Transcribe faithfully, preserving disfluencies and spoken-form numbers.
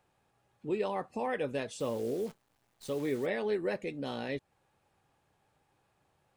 We are part of that soul, so we rarely recognize